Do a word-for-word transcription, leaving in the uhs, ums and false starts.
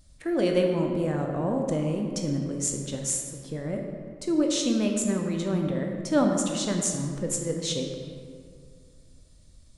Surely they won't be out all day, timidly suggests the curate, to which she makes no rejoinder, till Mister Shenstone puts it in the shape.